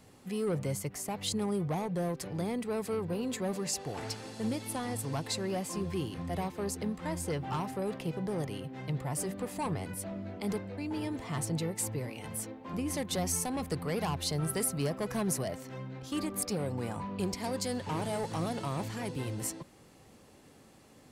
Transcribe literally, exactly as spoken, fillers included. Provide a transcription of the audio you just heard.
View of this exceptionally well-built Land Rover Range Rover Sport, the midsize luxury S U V that offers impressive off-road capability, impressive performance, and a premium passenger experience. These are just some of the great options this vehicle comes with: heated steering wheel, intelligent auto on-off high beams,